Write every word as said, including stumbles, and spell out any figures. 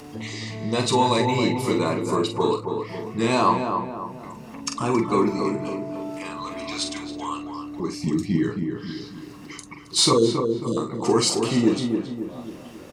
And that's all I need for that first bullet. Now, I would go to the internet, and let me just do one with you here. So, uh, of course, the key is